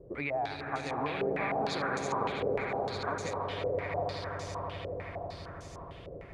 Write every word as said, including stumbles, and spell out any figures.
Yeah, are they rolling bombs or... Okay.